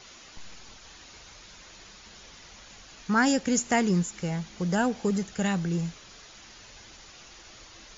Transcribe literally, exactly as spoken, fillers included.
Майя Кристалинская. Куда уходят корабли?